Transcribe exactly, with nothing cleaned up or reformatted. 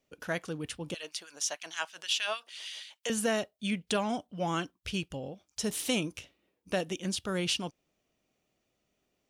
correctly, which we'll get into in the second half of the show, is that you don't want people to think that the inspirational